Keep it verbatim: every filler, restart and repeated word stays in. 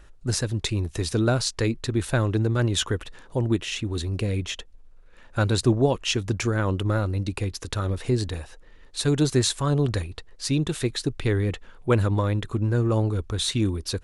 The seventeenth is the last date to be found in the manuscript on which she was engaged, and as the watch of the drowned man indicates the time of his death, so does this final date seem to fix the period when her mind could no longer pursue its